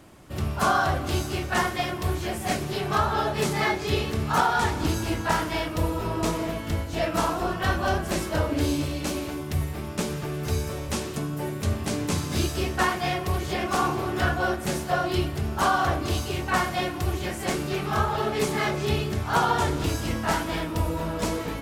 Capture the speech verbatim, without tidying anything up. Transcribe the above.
O, díky Panemu, že jsem ti mohl vyznat dřív. O, díky Panemu, že mohu novou cestou jít. Díky Panemu, že mohu novou cestou jít. O, díky Panemu, že jsem ti mohl vyznat dřív. O, díky Panemu.